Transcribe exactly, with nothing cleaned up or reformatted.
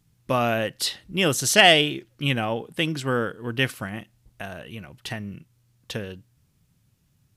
But needless to say, you know, things were, were different, uh, you know, ten to